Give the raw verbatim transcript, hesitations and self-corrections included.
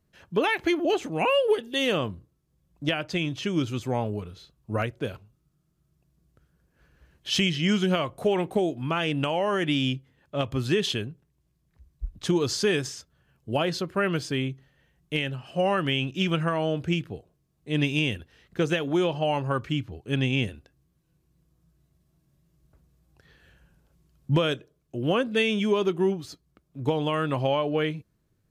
Black people, what's wrong with them? Yateen Choose what's wrong with us right there. She's using her quote unquote minority uh, position to assist white supremacy in harming even her own people in the end, because that will harm her people in the end. But one thing you other groups gonna learn the hard way